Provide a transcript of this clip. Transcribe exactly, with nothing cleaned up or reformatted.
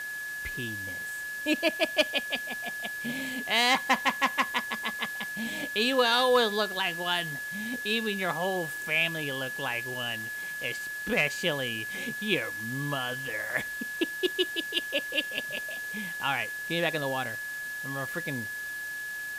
penis. You always look like one. Even your whole family look like one. Especially your mother. Alright, get me back in the water. I'm a freaking